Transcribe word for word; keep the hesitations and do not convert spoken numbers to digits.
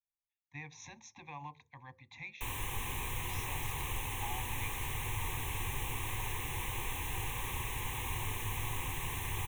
They have since developed a reputation for being obsessed with all things.